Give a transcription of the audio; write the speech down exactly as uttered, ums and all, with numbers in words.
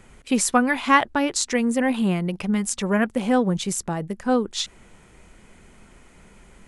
She swung her hat by its strings in her hand and commenced to run up the hill when she spied the coach.